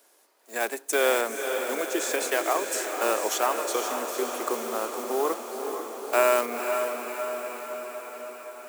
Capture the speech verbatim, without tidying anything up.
Ja, dit uh, jongetje is zes jaar oud, uh, Osama, zoals je in het filmpje kon, uh, kon horen. Um,